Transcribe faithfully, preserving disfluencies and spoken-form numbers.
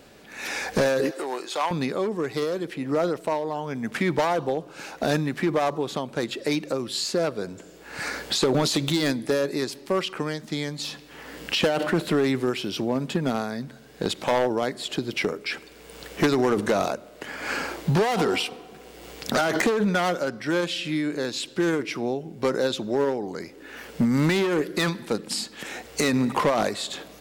Uh, it's on the overhead if you'd rather follow along in your Pew Bible. And your Pew Bible is on page eight oh seven. So once again, that is First Corinthians chapter three, verses one to nine, as Paul writes to the church. Hear the word of God. Brothers, I could not address you as spiritual, but as worldly, mere infants in Christ.